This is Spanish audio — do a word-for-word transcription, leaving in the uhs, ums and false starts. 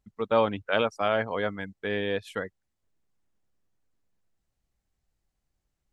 el protagonista de la saga es obviamente Shrek.